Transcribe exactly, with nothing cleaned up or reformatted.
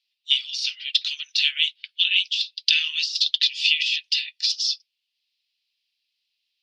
He also wrote commentary on ancient Taoist and Confucian texts.